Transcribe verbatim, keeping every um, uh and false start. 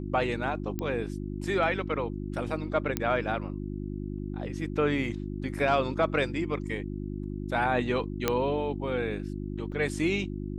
Vallenato, pues, sí bailo, pero salsa nunca aprendí a bailar, mano. Ahí sí estoy, estoy quedado, nunca aprendí porque, o sea, yo, yo, pues, yo crecí